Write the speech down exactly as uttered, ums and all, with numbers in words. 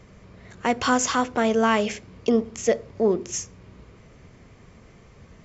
I passed half my life in the woods.